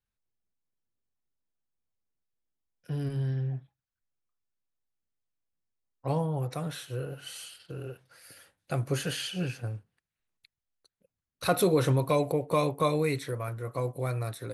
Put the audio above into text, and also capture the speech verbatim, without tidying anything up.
嗯，哦，当时是，但不是诗人。他做过什么高高高高位置吗？比如高官呐、之类。